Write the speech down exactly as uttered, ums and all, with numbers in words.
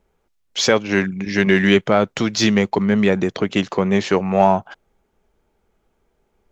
Certes, je, je ne lui ai pas tout dit, mais quand même, il y a des trucs qu'il connaît sur moi.